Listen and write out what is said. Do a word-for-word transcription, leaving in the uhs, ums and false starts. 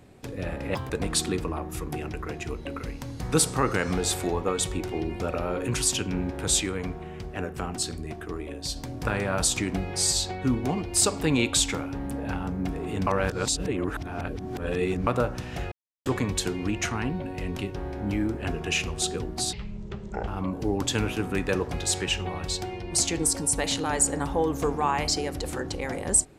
uh, at the next level up from the undergraduate degree. This program is for those people that are interested in pursuing and advancing their careers. They are students who want something extra um, in uh, in other looking to retrain and get new and additional skills. Um, or alternatively, they're looking to specialise. Students can specialise in a whole variety of different areas.